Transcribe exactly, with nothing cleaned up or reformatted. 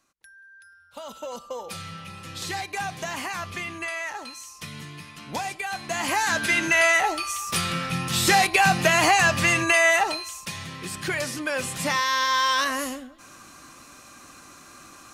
Ho, ho, ho. Shake up the happiness. Wake up the happiness. Shake up the happiness. It's Christmas time.